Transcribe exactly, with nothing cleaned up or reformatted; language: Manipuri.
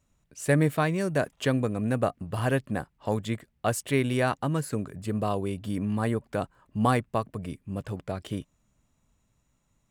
ꯁꯦꯃꯤ ꯐꯥꯏꯅꯦꯜꯗ ꯆꯪꯕ ꯉꯝꯅꯕ ꯚꯥꯔꯠꯅ ꯍꯧꯖꯤꯛ ꯑꯁꯇ꯭ꯔꯦꯂꯤꯌꯥ ꯑꯃꯁꯨꯡ ꯖꯤꯝꯕꯥꯕꯋꯦꯒꯤ ꯃꯥꯌꯣꯛꯇ ꯃꯥꯏꯄꯥꯛꯄꯒꯤ ꯃꯊꯧ ꯇꯥꯈꯤ꯫